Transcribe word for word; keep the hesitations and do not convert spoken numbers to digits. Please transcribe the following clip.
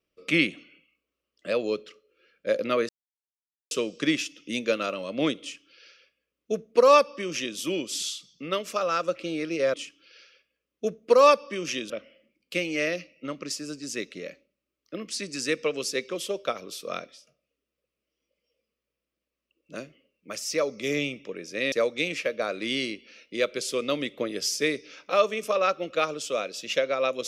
aqui é o outro. É, não, esse sou o Cristo, e enganaram a muitos. O próprio Jesus não falava quem ele era. O próprio Jesus, quem é, não precisa dizer que é. Eu não preciso dizer para você que eu sou Carlos Soares. Né? Mas se alguém, por exemplo, se alguém chegar ali e a pessoa não me conhecer, ah, eu vim falar com Carlos Soares. Se chegar lá você